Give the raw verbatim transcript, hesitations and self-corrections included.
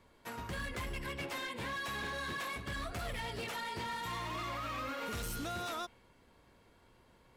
Krishna